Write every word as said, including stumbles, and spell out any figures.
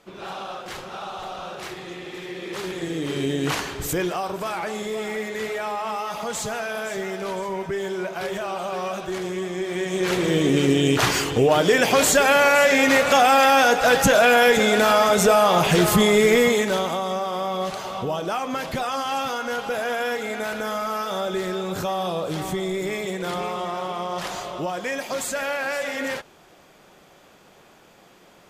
في الأربعين يا حسين بالأيادي وللحسين قد أتينا زاحفينا ولا مكان بيننا للخائفين وللحسين